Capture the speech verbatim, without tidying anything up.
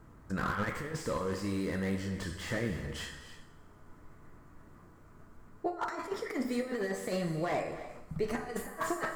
an anarchist, or is he an agent of change? Well, I think you can view it the same way, because that's what